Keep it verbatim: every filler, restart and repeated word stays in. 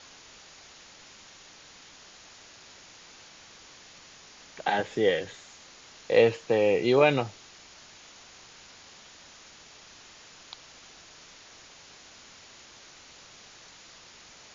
Así es. Este, y bueno,